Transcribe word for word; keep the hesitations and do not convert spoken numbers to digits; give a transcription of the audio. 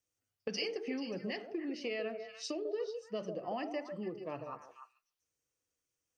It ynterview wurdt net publisearre sûnder dat er de eintekst goedkard hat.